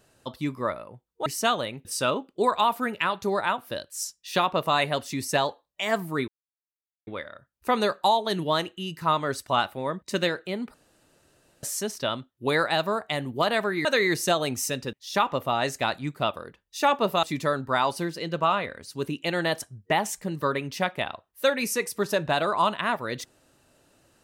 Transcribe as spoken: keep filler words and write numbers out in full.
help you grow. Whether you're selling soap or offering outdoor outfits, Shopify helps you sell everywhere. From their all-in-one e-commerce platform to their in-person system, wherever and whatever you're, whether you're selling scented, Shopify's got you covered. Shopify lets you turn browsers into buyers with the internet's best converting checkout. thirty-six percent better on average